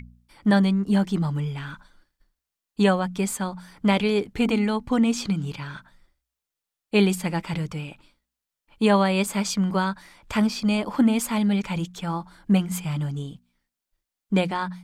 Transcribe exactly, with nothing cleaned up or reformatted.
너는 여기 머물라. 여호와께서 나를 베델로 보내시느니라. 엘리사가 가로되 여호와의 사심과 당신의 혼의 삶을 가리켜 맹세하노니 내가